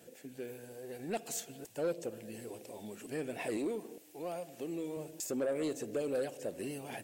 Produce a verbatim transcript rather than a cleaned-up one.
في يعني نقص في التوتر اللي هو موجود، هذا نحيوه، وأظن استمرارية الدولة يقتضي واحد